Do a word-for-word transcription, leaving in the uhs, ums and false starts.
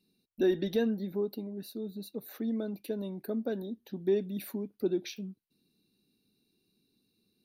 They began devoting resources of Freeman Canning Company to baby food production.